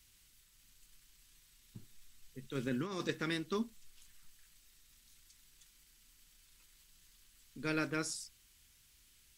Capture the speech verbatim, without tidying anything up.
Esto es del Nuevo Testamento. Gálatas